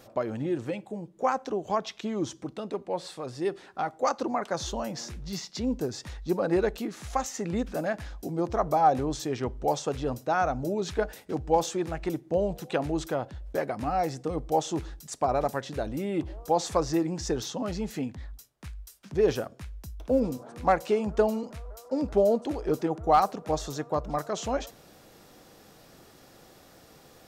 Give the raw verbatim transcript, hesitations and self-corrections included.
Pioneer vem com quatro hotkeys, portanto eu posso fazer ah, quatro marcações distintas, de maneira que facilita, né, o meu trabalho, ou seja, eu posso adiantar a música, eu posso ir naquele ponto que a música pega mais, então eu posso disparar a partir dali, posso fazer inserções, enfim. Veja, um, marquei então um ponto, eu tenho quatro, posso fazer quatro marcações.